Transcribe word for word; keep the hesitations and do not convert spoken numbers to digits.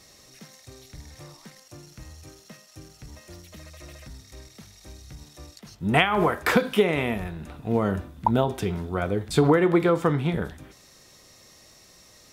Now we're cooking, or melting rather. So where did we go from here?